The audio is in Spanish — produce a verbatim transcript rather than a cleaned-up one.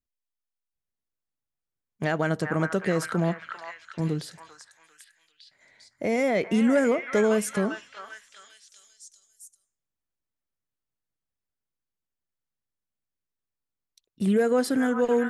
Ah, bueno, te prometo que es como un dulce. Eh, y luego todo esto, y luego eso en el bowl